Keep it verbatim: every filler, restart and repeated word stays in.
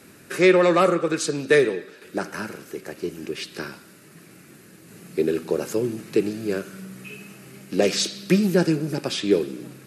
A lo largo del sendero, la tarde cayendo está. En el corazón tenía la espina de una pasión